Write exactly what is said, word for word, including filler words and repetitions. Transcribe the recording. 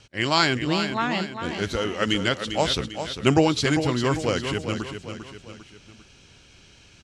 Ain't lying. Ain't lying. lying. lying. It's, uh, I mean, that's, I mean, awesome. that's awesome. Number one San Antonio, your flagship. Number, number, number, number,